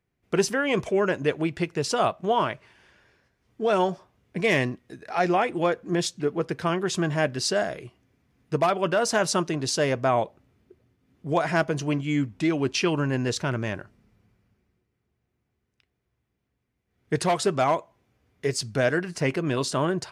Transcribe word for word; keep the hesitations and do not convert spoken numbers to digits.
But it's very important that we pick this up. Why? Well, again, I like what what the congressman had to say. The Bible does have something to say about what happens when you deal with children in this kind of manner. It talks about it's better to take a millstone and tie